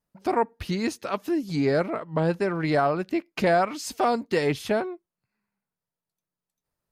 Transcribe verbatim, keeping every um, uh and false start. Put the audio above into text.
Philanthropist of the Year by the Reality Cares Foundation.